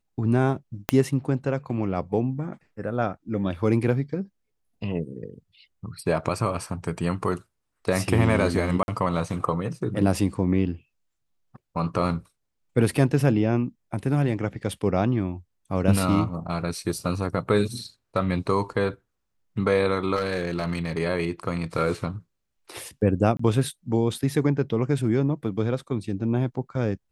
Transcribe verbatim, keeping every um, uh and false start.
Una diez cincuenta era como la bomba, era la, lo mejor en gráficas. Eh, pues ya pasó bastante tiempo. ¿Ya en qué generación Sí, van como en las cinco mil seis en mil? las cinco mil. Montón. Pero es que antes salían, antes no salían gráficas por año, ahora sí. No, ahora sí están sacando. Pues también tuvo que ver lo de la minería de Bitcoin y todo eso. ¿Verdad? Vos, es- vos te diste cuenta de todo lo que subió, ¿no? Pues vos eras consciente en una época de